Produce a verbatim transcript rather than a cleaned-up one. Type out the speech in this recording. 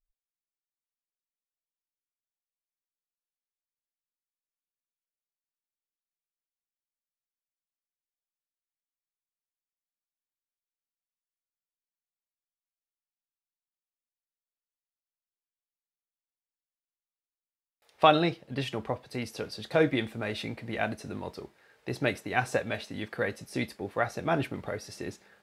Finally, additional properties such as COBie information can be added to the model. This makes the asset mesh that you've created suitable for asset management processes,